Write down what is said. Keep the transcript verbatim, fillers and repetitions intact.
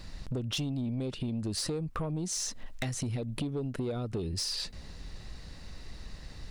The genie made him the same promise as he had given the others.